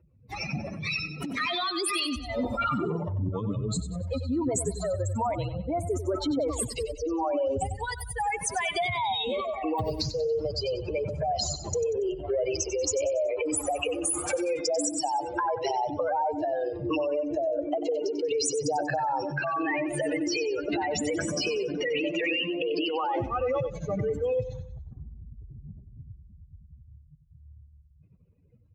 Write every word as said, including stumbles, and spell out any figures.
I love the season. If you missed the show this morning, this is what you missed. Phantom Mornings. It's what starts my day. Morning show imaging made fresh, daily, ready to go to air in seconds from your desktop, iPad, or iPhone. More info at phantom producers dot com. Call nine seven two, five six two, three three eight one. Adios, amigos.